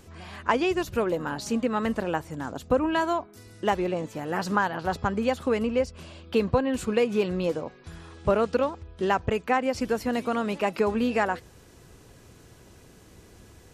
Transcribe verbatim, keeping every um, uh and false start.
Allí hay dos problemas íntimamente relacionados. Por un lado, la violencia, las maras, las pandillas juveniles que imponen su ley y el miedo. Por otro, la precaria situación económica que obliga a la